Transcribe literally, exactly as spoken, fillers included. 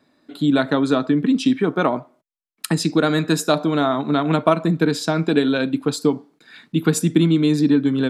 chi l'ha causato in principio, però è sicuramente stata una, una, una parte interessante del, di, questo, di questi primi mesi del duemilaventi.